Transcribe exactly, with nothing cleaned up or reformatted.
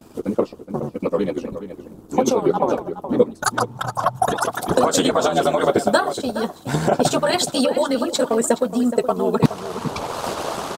Это нехорошо, это нехорошо. Это направление движения, направление движения. У вас ще є бажання занурюватися? Так, ще є. І щоб рештки його не вичерпалися, ходімте, панове.